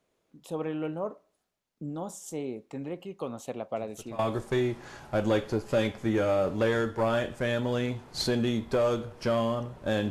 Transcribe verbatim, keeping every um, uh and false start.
Sobre el olor, no sé, tendré que conocerla para decir. Photography. I'd like to thank the uh, Laird Bryant family, Cindy, Doug, John, and